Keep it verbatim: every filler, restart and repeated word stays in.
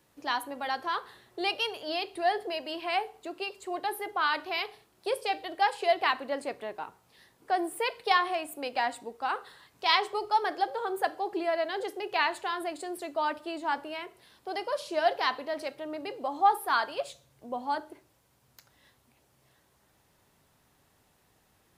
Class में पढ़ा था, लेकिन ये ट्वेल्थ में भी है, जो कि एक छोटा सा पार्ट है किस चैप्टर का, शेयर कैपिटल चैप्टर का। कंसेप्ट क्या है इसमें कैश बुक का? कैश बुक का मतलब तो हम सबको क्लियर है ना, जिसमें कैश ट्रांजैक्शंस रिकॉर्ड की जाती हैं। तो देखो शेयर कैपिटल चैप्टर में भी बहुत सारी बहुत